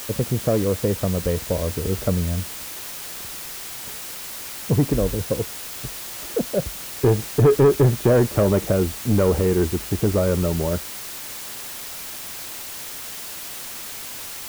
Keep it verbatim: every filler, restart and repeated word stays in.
I think he saw your face on the baseball as it was coming in. We can only hope. if, if, if Jared Kelnick has no haters, it's because I have no more.